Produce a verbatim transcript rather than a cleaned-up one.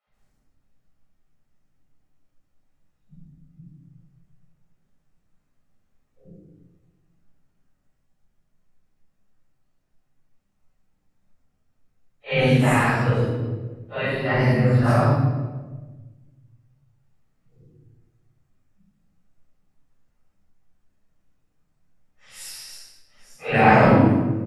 Exacto. Entonces la gente no se lava. Claro.